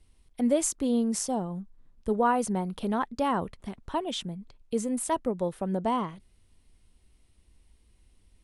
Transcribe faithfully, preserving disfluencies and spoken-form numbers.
And this being so, the wise men cannot doubt that punishment is inseparable from the bad.